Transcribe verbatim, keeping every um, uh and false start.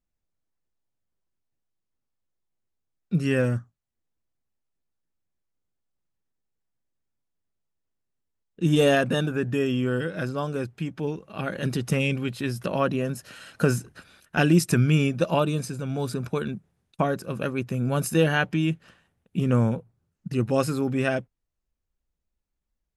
Yeah. Yeah, at the end of the day, you're as long as people are entertained, which is the audience, because at least to me, the audience is the most important part of everything. Once they're happy, you know, your bosses will be happy.